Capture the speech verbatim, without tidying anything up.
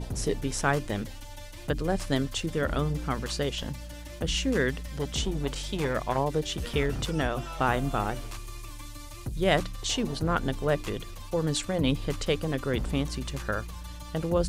sit beside them, but left them to their own conversation, assured that she would hear all that she cared to know by and by. Yet she was not neglected, for Miss Rennie had taken a great fancy to her, and was